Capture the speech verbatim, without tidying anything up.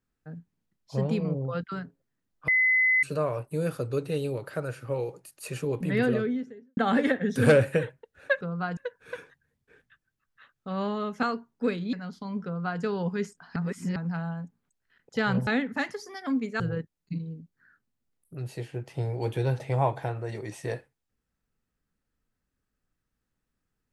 是蒂姆·哦，伯顿。知道，因为很多电影我看的时候，其实我并没有不知道。留意谁是导演是吧？对，怎么办？哦，比较诡异的风格吧，就我会还会喜欢他这样，嗯反正反正就是那种比较的，嗯，嗯，其实挺，我觉得挺好看的，有一些。